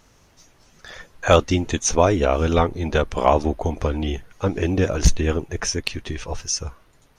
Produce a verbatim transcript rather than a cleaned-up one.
Er diente zwei Jahre lang in der Bravo-Kompanie, am Ende als deren Executive Officer.